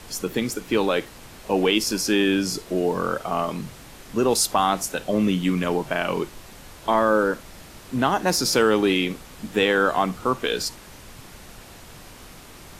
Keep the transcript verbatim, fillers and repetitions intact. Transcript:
It's the things that feel like oases or um, little spots that only you know about are not necessarily there on purpose.